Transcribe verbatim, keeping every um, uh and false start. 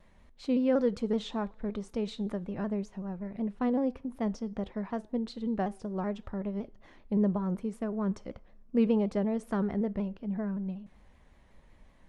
She yielded to the shocked protestations of the others, however, and finally consented that her husband should invest a large part of it in the bonds he so wanted, leaving a generous sum in the bank in her own name.